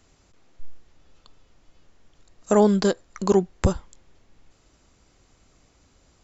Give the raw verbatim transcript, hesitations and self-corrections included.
рондо группа